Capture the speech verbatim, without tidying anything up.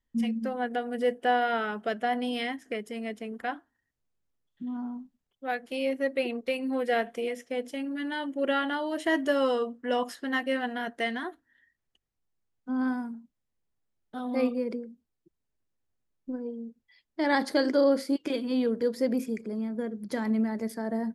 Sketching तो मतलब मुझे इतना पता नहीं है स्केचिंग एचिंग का। हाँ। बाकी ऐसे पेंटिंग हो जाती है, स्केचिंग में ना पूरा ना वो शायद ब्लॉक्स बना के बनाते हैं ना। हाँ सही हाँ। कह रही हूँ। वही। यार आजकल तो सीख लेंगे, यूट्यूब से भी सीख लेंगे अगर जाने में आता सारा है।